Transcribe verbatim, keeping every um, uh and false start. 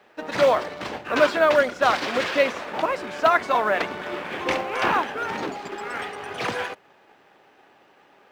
At the door. Unless you're not wearing socks, in which case, buy some socks already.